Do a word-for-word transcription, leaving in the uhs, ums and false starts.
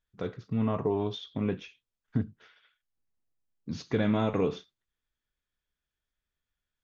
que es como un arroz con leche. Es crema de arroz.